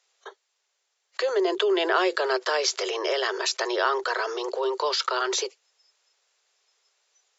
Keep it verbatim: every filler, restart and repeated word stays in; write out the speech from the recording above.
Kymmenen tunnin aikana taistelin elämästäni ankarammin kuin koskaan sitten.